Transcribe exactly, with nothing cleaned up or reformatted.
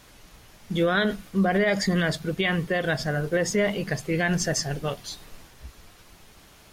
Joan va reaccionar expropiant terres a l'església i castigant sacerdots.